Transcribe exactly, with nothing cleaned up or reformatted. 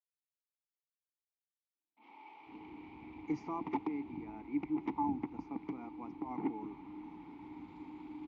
A soft debate here if you found the software was powerful.